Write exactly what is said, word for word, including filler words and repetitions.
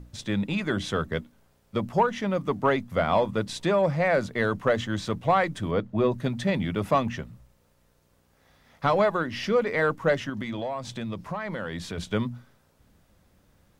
In either circuit, the portion of the brake valve that still has air pressure supplied to it will continue to function. However, should air pressure be lost in the primary system,